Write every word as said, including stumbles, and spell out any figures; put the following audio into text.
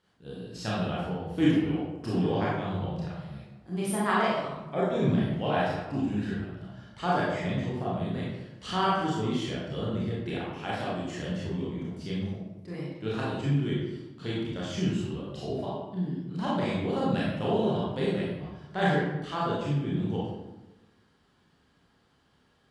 呃，相对来说非主流，主流还是刚才我们讲的那三大类啊。而对美国来讲，驻军是什么呢？它在全球范围内，它之所以选择的那些点儿，还是要对全球有一种监控。对，比如它的军队可以比较迅速的投放。嗯，它美国的美洲的嘛，北美嘛，但是它的军队能够